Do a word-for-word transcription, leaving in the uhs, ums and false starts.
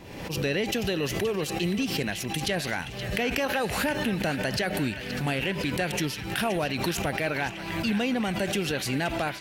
Los derechos de los pueblos indígenas utichasga, kaikarga uhatun tantachakuy, mayren pitarchus, jawarikus pacarga, y maina mantachus ersinapag,